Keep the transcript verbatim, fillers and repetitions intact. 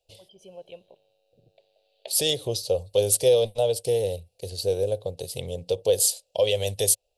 muchísimo tiempo. Sí, justo. Pues es que una vez que, que sucede el acontecimiento, pues obviamente sí.